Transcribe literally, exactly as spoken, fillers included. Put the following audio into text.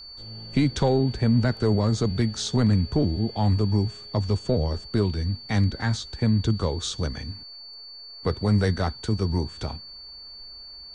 He told him that there was a big swimming pool on the roof of the fourth building and asked him to go swimming. But when they got to the rooftop,